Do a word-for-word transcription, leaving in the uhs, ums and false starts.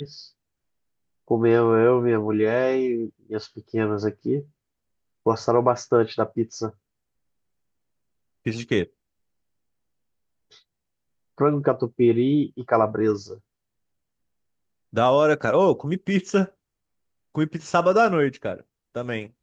Comemos eu, minha mulher e minhas pequenas aqui. Gostaram bastante da pizza. Pizza de quê? Frango catupiry e calabresa. Da hora, cara. Ô, comi pizza. Comi pizza sábado à noite, cara. Também.